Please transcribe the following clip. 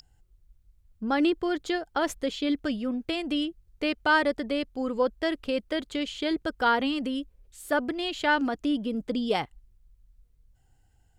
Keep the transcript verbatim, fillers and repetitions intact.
मणिपुर च हस्तशिल्प यूनटें दी ते भारत दे पूर्वोत्तर खेतर च शिल्पकारें दी सभनें शा मती गिनतरी ऐ।